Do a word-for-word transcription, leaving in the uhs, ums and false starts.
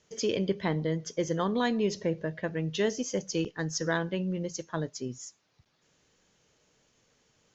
City Independent is an online newspaper covering Jersey City and surrounding municipalities.